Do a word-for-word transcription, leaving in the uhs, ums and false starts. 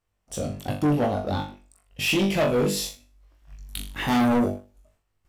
So I pulled one like that. She covers how